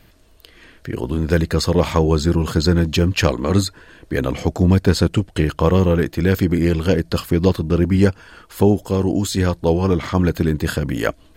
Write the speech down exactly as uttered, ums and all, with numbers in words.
في غضون ذلك صرح وزير الخزانة جيم تشالمرز بأن الحكومة ستبقي قرار الائتلاف بإلغاء التخفيضات الضريبية فوق رؤوسها طوال الحملة الانتخابية،